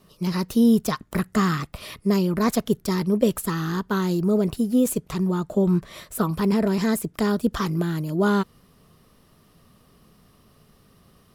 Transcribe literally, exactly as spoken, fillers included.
นะคะที่จะประกาศในราชกิจจานุเบกษาไปเมื่อวันที่ยี่สิบธันวาคมสองพันห้าร้อยห้าสิบเก้าที่ผ่านมาเนี่ยว่า